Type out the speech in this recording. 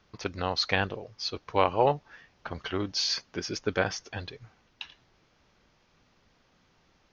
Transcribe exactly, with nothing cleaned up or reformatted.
wanted no scandal, so Poirot concludes this is the best ending.